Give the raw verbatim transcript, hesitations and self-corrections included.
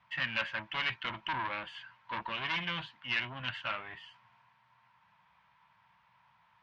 en las actuales tortugas, cocodrilos y algunas aves.